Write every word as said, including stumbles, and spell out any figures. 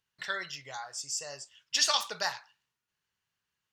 encourage you guys. He says, just off the bat,